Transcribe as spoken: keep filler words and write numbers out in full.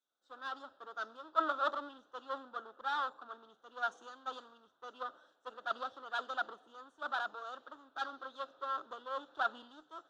funcionarios, pero también con los otros ministerios involucrados, como el Ministerio de Hacienda y el Ministerio Secretaría General de la Presidencia, para poder presentar un proyecto de ley que habilite